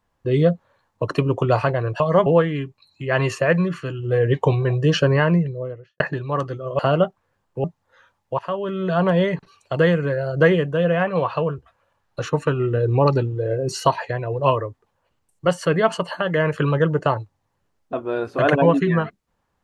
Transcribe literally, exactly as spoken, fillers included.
ديّة واكتب له كل حاجة عن العقرب، هو ي يعني يساعدني في الrecommendation يعني إن هو يرشح لي المرض اللي الحالة واحاول أنا إيه أداير أضيّق الدايرة يعني واحاول أشوف ال المرض ال الصح يعني أو الأقرب، بس دي أبسط حاجة يعني في المجال بتاعنا. طب سؤال لكن هو في غريب م يعني